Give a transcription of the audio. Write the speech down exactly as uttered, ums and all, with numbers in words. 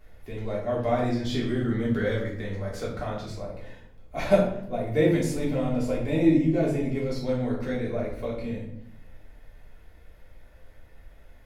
thing. Like our bodies and shit, we remember everything, like subconscious, like like they've been sleeping on us. Like they need, you guys need to give us way more credit. Like fucking